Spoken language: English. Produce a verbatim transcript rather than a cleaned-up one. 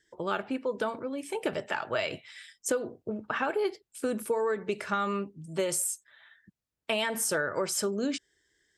A lot of people don't really think of it that way. So how did Food Forward become this answer or solution